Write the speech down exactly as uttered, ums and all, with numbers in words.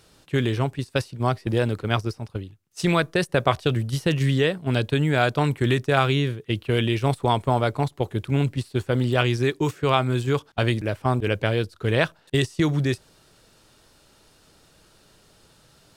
que les gens puissent facilement accéder à nos commerces de centre-ville. Six mois de test à partir du dix-sept juillet. On a tenu à attendre que l'été arrive et que les gens soient un peu en vacances pour que tout le monde puisse se familiariser au fur et à mesure avec la fin de la période scolaire. Et si au bout des